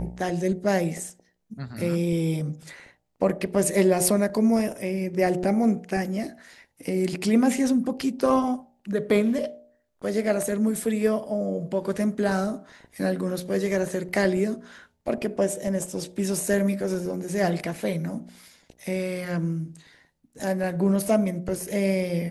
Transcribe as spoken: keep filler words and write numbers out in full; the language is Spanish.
oriental del país, Ujú. eh, porque pues en la zona como eh, de alta montaña, el clima sí es un poquito, depende, puede llegar a ser muy frío o un poco templado, en algunos puede llegar a ser cálido, porque pues en estos pisos térmicos es donde se da el café, ¿no? Eh, en algunos también, pues, eh,